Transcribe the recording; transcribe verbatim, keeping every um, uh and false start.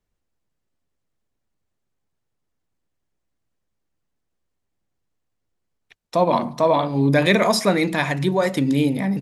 طبعا طبعا، وده غير اصلا انت هتجيب وقت منين يعني؟